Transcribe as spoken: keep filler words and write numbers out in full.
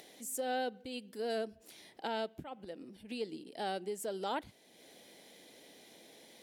It's a big uh, uh, problem, really. Uh, there's a lot